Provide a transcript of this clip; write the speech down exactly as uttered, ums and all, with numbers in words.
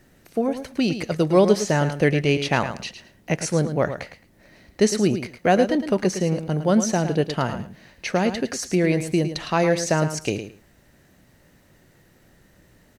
Fourth week of the World of Sound thirty-day challenge. Excellent work. This week, rather than focusing on one sound at a time, try to experience the entire soundscape.